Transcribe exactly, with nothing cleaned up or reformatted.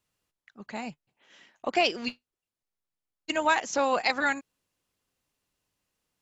Okay. Okay. We, you know what? So everyone